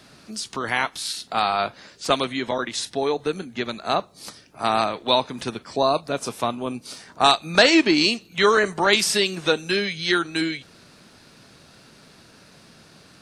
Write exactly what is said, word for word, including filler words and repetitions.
Perhaps uh, some of you have already spoiled them and given up. Uh, welcome to the club. That's a fun one. Uh, maybe you're embracing the new year, new year.